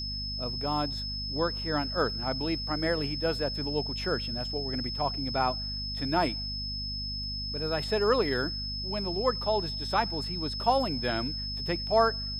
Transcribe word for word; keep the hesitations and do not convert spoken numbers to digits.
of God's work here on earth. And I believe primarily he does that through the local church, and that's what we're going to be talking about tonight. But as I said earlier, when the Lord called his disciples, he was calling them to take part